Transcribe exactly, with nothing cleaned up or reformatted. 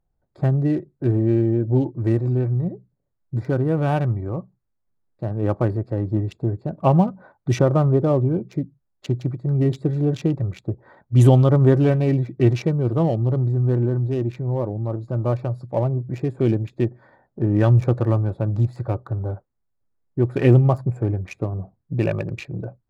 Kendi, eee, bu verilerini dışarıya vermiyor. Yani yapay zekâyı geliştirirken ama dışarıdan veri alıyor. Chat ChatGPT'nin geliştiricileri şey demişti, "Biz onların verilerine eriş erişemiyoruz ama onların bizim verilerimize erişimi var. Onlar bizden daha şanslı." falan gibi bir şey söylemişti, eee, yanlış hatırlamıyorsam DeepSeek hakkında. Yoksa Elon Musk mı söylemişti onu? Bilemedim şimdi.